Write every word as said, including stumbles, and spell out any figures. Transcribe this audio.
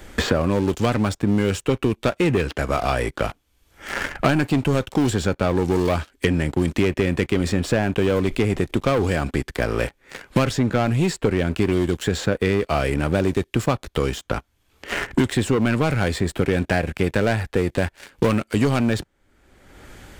Se on ollut varmasti myös totuutta edeltävä aika. Ainakin tuhatkuusisataaluvulla, ennen kuin tieteen tekemisen sääntöjä oli kehitetty kauhean pitkälle, varsinkaan historiankirjoituksessa ei aina välitetty faktoista. Yksi Suomen varhaishistorian tärkeitä lähteitä on Johannes